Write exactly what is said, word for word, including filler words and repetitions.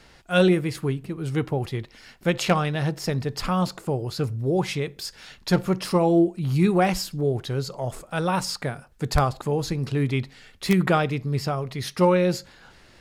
Earlier this week, it was reported that China had sent a task force of warships to patrol U S waters off Alaska. The task force included two guided missile destroyers,